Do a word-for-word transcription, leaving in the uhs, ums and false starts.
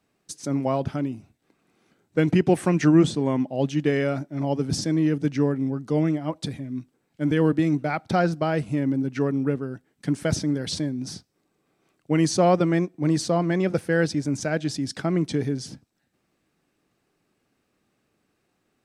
and wild honey. Then people from Jerusalem, all Judea, and all the vicinity of the Jordan were going out to him, and they were being baptized by him in the Jordan River, confessing their sins. When he saw the men, when he saw many of the Pharisees and Sadducees coming to his